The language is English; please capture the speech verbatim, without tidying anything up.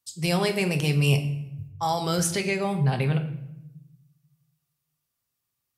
The only thing that gave me almost a giggle, not even a